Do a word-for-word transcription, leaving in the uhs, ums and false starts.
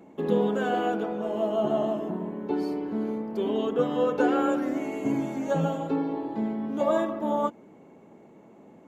Todo nada más, todo daría, no importa.